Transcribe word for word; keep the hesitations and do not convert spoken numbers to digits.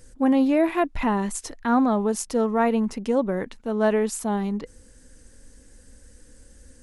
When a year had passed, Alma was still writing to Gilbert the letters signed